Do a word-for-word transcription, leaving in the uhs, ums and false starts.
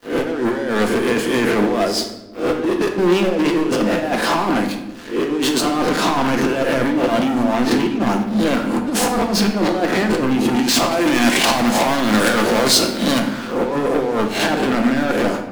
Very rare if, if, if it was. But it didn't mean it was a bad comic. It was just not a comic that everybody wanted to be on. Yeah. Who was in the Black Panther when you could be Spider-Man, Tom Holland, or Eric Larson, yeah. or, or Captain America?